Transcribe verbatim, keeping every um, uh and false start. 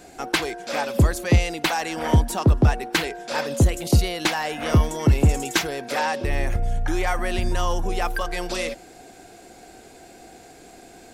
I'm quick, got a verse for anybody who won't talk about the clip. I've been taking shit like you don't wanna hear me trip. Goddamn, do y'all really know who y'all fucking with?